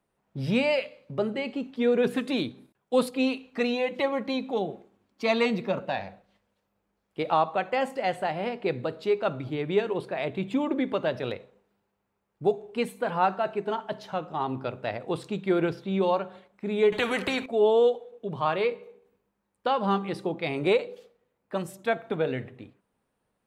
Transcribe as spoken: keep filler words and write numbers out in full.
ये बंदे की क्यूरियोसिटी उसकी क्रिएटिविटी को चैलेंज करता है कि आपका टेस्ट ऐसा है कि बच्चे का बिहेवियर, उसका एटीट्यूड भी पता चले, वो किस तरह का कितना अच्छा काम करता है, उसकी क्यूरियोसिटी और क्रिएटिविटी को उभारे, तब हम इसको कहेंगे कंस्ट्रक्ट वैलिडिटी।